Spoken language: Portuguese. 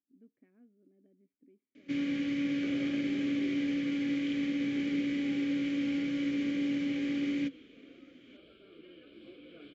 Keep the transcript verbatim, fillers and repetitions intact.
do caso, né, da destruição.